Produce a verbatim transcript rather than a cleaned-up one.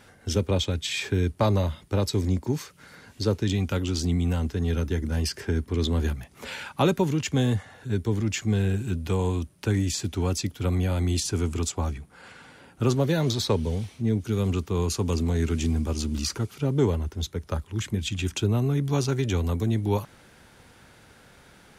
zapraszać pana pracowników. Za tydzień także z nimi na antenie Radia Gdańsk porozmawiamy. Ale powróćmy, powróćmy do tej sytuacji, która miała miejsce we Wrocławiu. Rozmawiałem z osobą, nie ukrywam, że to osoba z mojej rodziny bardzo bliska, która była na tym spektaklu Śmierć i dziewczyna, no i była zawiedziona, bo nie była